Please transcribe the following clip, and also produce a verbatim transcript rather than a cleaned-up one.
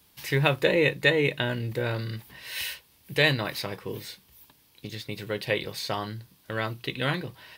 to have day day and um, day and night cycles, you just need to rotate your sun around a particular angle.